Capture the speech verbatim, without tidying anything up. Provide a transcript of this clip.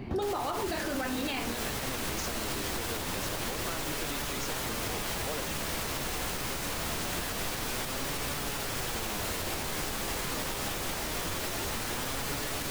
มึงบอกว่ามึงจะคืนวันนี้ไง